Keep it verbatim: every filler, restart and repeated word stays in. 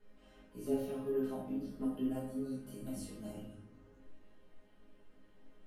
Les affaires relevant uniquement de l'indignité nationale.